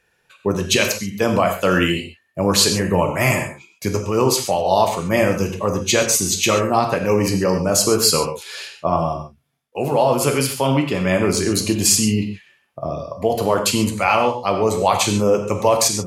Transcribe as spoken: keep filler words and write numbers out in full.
where the Jets beat them by thirty, and we're sitting here going, man, did the Bills fall off? Or, man, are the, are the Jets this juggernaut that nobody's going to be able to mess with? So, um, overall, it was, it was a fun weekend, man. It was it was good to see uh, both of our teams battle. I was watching the, the Bucs and the